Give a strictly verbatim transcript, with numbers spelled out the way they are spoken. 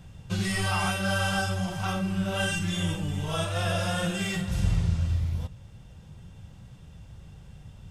على محمد وآله